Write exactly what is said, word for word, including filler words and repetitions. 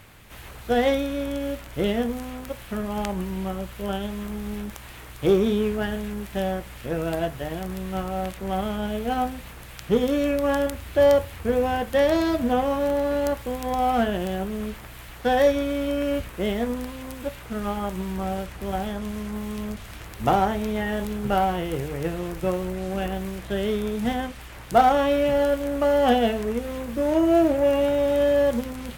safe in the promised land. He went up to a den of lions. He went up to a den of lions, safe in the promised land. By and by we'll go and see him. By and by we'll go and